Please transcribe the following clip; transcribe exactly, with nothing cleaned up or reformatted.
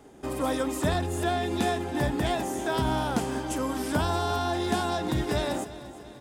В твоем сердце нет мне места.